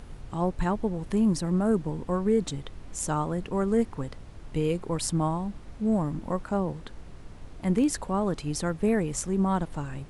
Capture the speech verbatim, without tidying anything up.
All palpable things are mobile or rigid, solid or liquid, big or small, warm or cold. And these qualities are variously modified.